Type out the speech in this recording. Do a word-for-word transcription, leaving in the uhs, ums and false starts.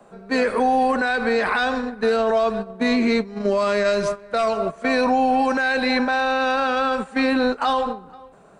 يسبحون بحمد ربهم ويستغفرون لمن في الأرض